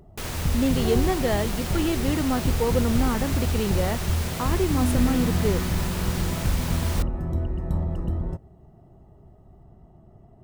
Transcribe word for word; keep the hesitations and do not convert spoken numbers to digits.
நீங்க என்னங்க இப்பயே வீடு மாத்தி போகணும்னு அடம் பிடிக்கிறீங்க? ஆடி மாசமா இருக்கு.